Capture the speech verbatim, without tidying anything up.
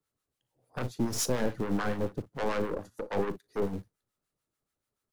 What he said reminded the boy of the old king.